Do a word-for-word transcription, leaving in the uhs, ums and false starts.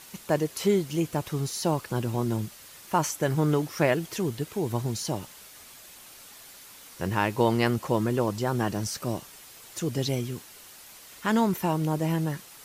Det tydligt att hon saknade honom, fastän hon nog själv trodde på vad hon sa. Den här gången kommer Lodja när den ska, trodde Reijo. Han omfamnade henne